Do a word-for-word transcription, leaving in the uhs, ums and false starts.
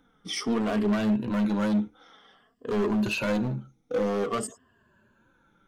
die Schulen allgemein im Allgemeinen äh, unterscheiden. Äh, was